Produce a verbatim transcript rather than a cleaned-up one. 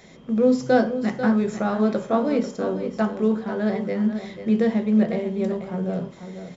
blue skirt like uh with flower the flower is the dark blue colour and then middle having the yellow colour